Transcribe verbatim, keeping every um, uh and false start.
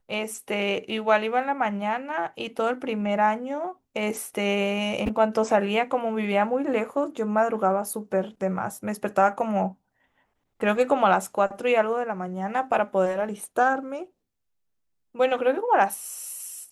Este, igual iba en la mañana y todo el primer año, este, en cuanto salía, como vivía muy lejos, yo madrugaba súper de más. Me despertaba como, creo que como a las cuatro y algo de la mañana para poder alistarme. Bueno, creo que como a las